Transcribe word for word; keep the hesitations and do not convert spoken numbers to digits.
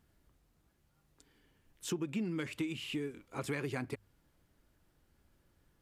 Zu Beginn möchte ich, als wäre ich ein The